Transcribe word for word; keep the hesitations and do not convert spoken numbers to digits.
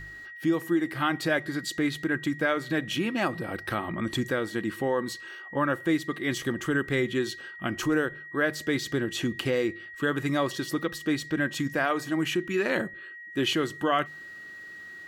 Feel free to contact us at spacespinner two thousand at gmail dot com on the two thousand eighty forums or on our Facebook, Instagram, and Twitter pages. On Twitter, we're at spacespinner two K. For everything else, just look up Spacespinner two thousand and we should be there. This show is brought